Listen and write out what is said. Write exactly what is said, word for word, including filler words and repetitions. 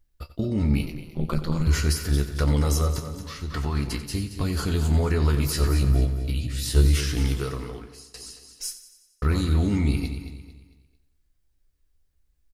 Уми, у которой шесть лет тому назад муж и двое детей поехали в море ловить рыбу и все еще не вернулись. Старый Уми.